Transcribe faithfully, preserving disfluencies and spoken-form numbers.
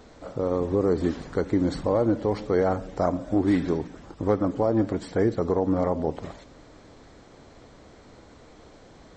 выразить какими словами то, что я там увидел. В этом плане предстоит огромная работа.